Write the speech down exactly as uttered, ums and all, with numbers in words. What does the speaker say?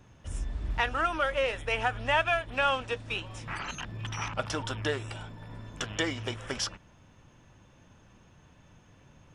And rumor is they have never known defeat. Until today. Today they face